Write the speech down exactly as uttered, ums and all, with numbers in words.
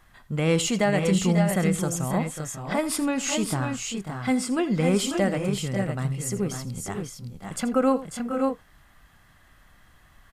내쉬다 같은 동사를 써서 한숨을 쉬다, 한숨을 내쉬다 같은 표현으로 많이 쓰고 있습니다. 참고로 참고로